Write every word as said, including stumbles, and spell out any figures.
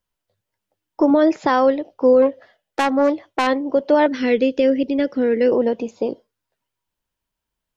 কোমল চাউল, গুড়, তামোল, পাণ গোটোৱাৰ ভাৰ দি তেওঁ সিদিনা ঘৰলৈ উলটিছিল।